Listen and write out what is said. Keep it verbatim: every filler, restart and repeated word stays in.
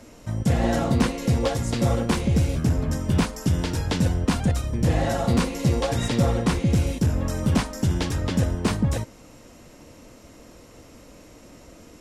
Tell me what's gonna be. Tell me what's gonna be.